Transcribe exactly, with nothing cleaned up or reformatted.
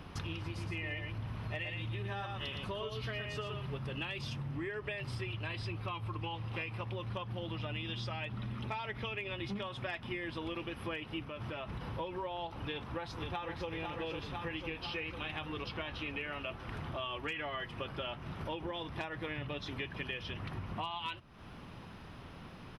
easy steering. And then you do have a closed transom with a nice rear bench seat, nice and comfortable. Okay, a couple of cup holders on either side. Powder coating on these cups back here is a little bit flaky, but uh, overall, the rest of the powder coating on the boat is in pretty good shape. Might have a little scratchy in there on the uh, radar arch, but uh, overall, the powder coating on the boat's in good condition. Uh, on